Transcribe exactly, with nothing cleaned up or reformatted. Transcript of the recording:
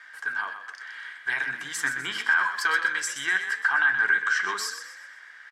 hat. Werden diese nicht auch pseudonymisiert, kann ein Rückschluss